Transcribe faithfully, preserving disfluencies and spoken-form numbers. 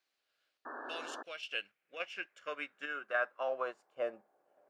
Bonus question. What should Toby do that always can